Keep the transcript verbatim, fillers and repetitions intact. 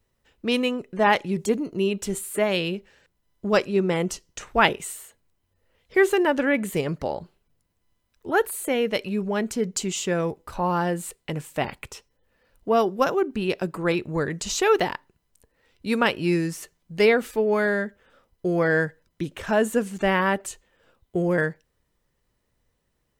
meaning that you didn't need to say what you meant twice. Here's another example. Let's say that you wanted to show cause and effect. Well, what would be a great word to show that? You might use therefore, or because of that, or